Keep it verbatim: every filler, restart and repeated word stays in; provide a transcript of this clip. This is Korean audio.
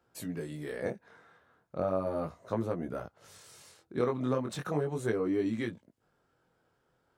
있습니다, 이게. 아, 감사합니다. 여러분들도 한번 체크 한번 해보세요. 예, 이게